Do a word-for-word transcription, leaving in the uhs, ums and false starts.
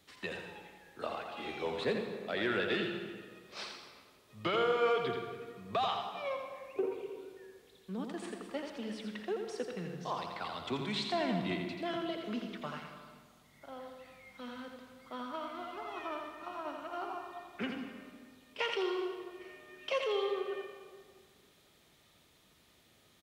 Yeah. Right, here goes then. Are you ready? Bird, ba. Not as successful as you'd hope, suppose. I can't understand it. Now let me try.